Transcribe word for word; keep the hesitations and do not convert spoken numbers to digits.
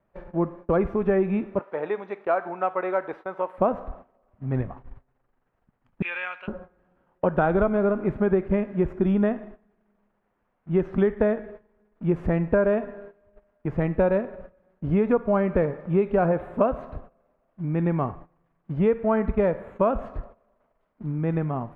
वो ट्वाइस हो जाएगी, पर पहले मुझे क्या ढूंढना पड़ेगा, distance of first minima. Clear है यहाँ तक? और डायग्राम में अगर हम इसमें देखें, ये स्क्रीन है, ये स्लिट है, ये सेंटर है, ये सेंटर है, ये जो पॉइंट है ये क्या है, फर्स्ट मिनिमा, ये पॉइंट क्या है, फर्स्ट मिनिमा,